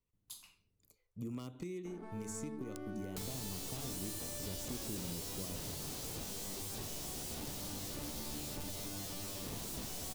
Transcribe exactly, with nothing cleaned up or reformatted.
Jumapili ni siku ya kujiandaa na kazi za siku inayofuata.